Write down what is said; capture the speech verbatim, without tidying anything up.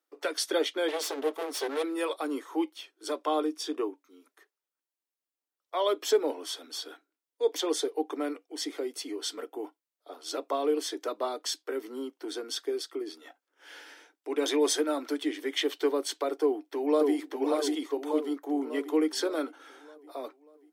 Tak strašné, že jsem dokonce neměl ani chuť zapálit si doutník. Ale přemohl jsem se. Opřel se o kmen usychajícího smrku a zapálil si tabák z první tuzemské sklizně. Podařilo se nám totiž vykšeftovat s partou toulavých bulharských obchodníků několik semen a